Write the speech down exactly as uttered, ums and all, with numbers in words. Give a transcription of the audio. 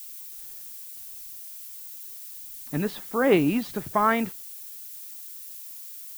And this phrase, to find